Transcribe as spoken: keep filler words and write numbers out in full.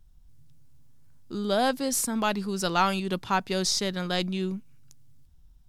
Love is somebody who's allowing you to pop your shit and letting you